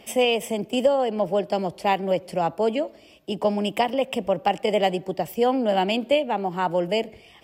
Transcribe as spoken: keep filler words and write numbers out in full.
En ese sentido, hemos vuelto a mostrar nuestro apoyo y comunicarles que por parte de la Diputación nuevamente vamos a volver